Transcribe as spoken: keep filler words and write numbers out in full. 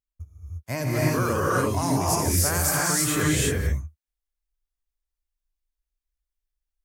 And with Burrow, you'll always get fast free shipping.